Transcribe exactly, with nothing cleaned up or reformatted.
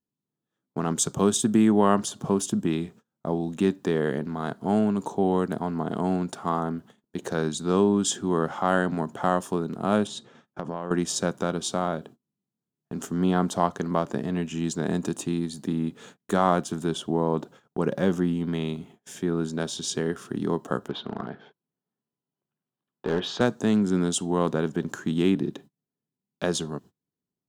When I'm supposed to be where I'm supposed to be, I will get there in my own accord, on my own time, because those who are higher and more powerful than us have already set that aside. And for me, I'm talking about the energies, the entities, the gods of this world, whatever you may feel is necessary for your purpose in life. There are set things in this world that have been created as a